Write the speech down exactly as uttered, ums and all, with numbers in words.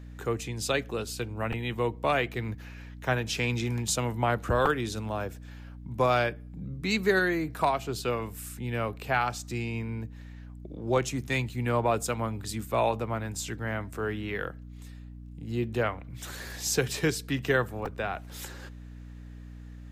coaching cyclists and running Evoke Bike and kind of changing some of my priorities in life. But be very cautious of, you know, casting what you think you know about someone because you followed them on Instagram for a year. You don't. So just be careful with that.